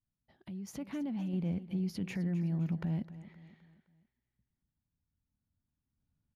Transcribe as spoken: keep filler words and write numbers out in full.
I used to kind of hate it. It used to trigger me a little bit.